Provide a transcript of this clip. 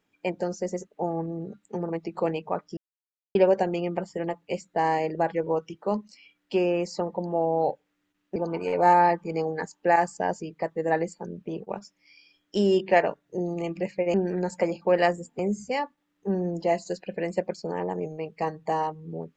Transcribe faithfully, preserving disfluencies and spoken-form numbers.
Entonces es un, un monumento icónico aquí. Y luego también en Barcelona está el barrio gótico, que son como algo medieval, tienen unas plazas y catedrales antiguas. Y claro, mm, en preferencia unas callejuelas de Estencia, mm, ya esto es preferencia personal, a mí me encanta mucho